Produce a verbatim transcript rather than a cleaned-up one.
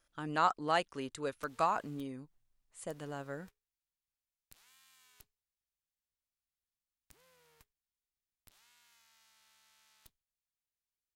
I'm not likely to have forgotten you," said the lover.